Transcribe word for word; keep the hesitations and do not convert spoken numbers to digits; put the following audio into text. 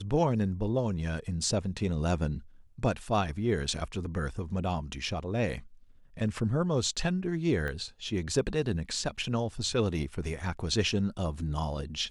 born in Bologna in seventeen eleven, but five years after the birth of Madame du Châtelet, and from her most tender years she exhibited an exceptional facility for the acquisition of knowledge.